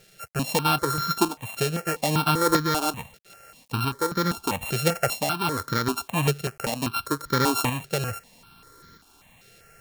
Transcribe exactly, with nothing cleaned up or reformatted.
působná profesní stejně i on nevěděl radu. Takže ten tedy chtěl přizvat a sváděl na krabičku, že je krabičku, kterou jsem chtěl